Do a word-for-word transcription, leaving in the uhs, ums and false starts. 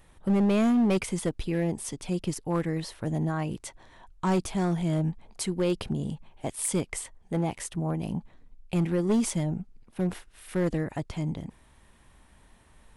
When the man makes his appearance to take his orders for the night, I tell him to wake me at six the next morning and release him from further attendance.